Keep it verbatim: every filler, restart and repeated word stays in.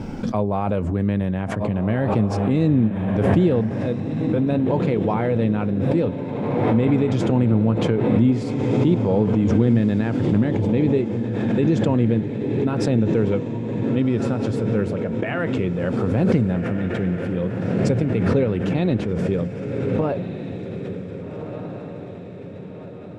a lot of women and African Americans in the field, and then, okay, why are they not in the field? Maybe they just don't even want to, these people, these women and African Americans, maybe they, they just don't even, not saying that there's a, maybe it's not just that there's like a barricade there preventing them from entering the field, because I think they clearly can enter the field, but